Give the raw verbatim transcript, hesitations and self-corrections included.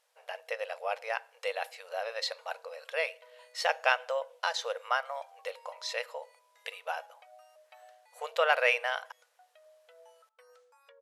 comandante de la guardia de la ciudad de desembarco del rey, sacando a su hermano del consejo privado. Junto a la reina